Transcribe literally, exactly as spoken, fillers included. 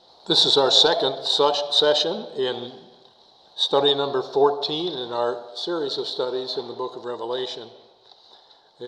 This is our second session in study number fourteen in our series of studies in the book of Revelation.